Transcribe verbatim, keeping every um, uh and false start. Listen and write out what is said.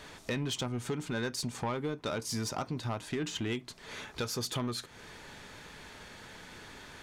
Ende Staffel fünf in der letzten Folge, als dieses Attentat fehlschlägt, dass das Thomas